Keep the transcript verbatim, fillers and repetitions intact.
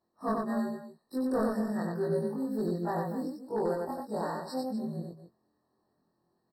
Hôm nay, chúng tôi hân hạnh gửi đến quý vị bài viết của tác giả Trách Nhiệm.